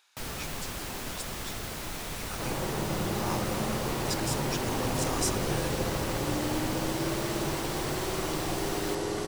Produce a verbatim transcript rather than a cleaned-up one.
Dneska sa už ale v zásade